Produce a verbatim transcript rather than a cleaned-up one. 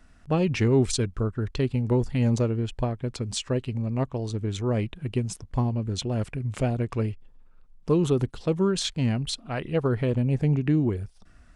"By Jove," said Perker, taking both hands out of his pockets and striking the knuckles of his right against the palm of his left emphatically. "Those are the cleverest scamps I ever had anything to do with."